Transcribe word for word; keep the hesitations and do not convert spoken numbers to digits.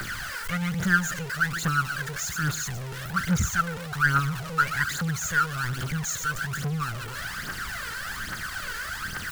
and it does a great job of expressing what the solid ground might actually sound like against certain form.